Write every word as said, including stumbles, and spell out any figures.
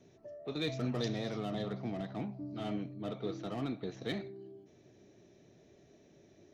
புதுகை பண்பலை நேயர்கள் அனைவருக்கும் வணக்கம். நான் மருத்துவர் சரவணன் பேசுறேன்.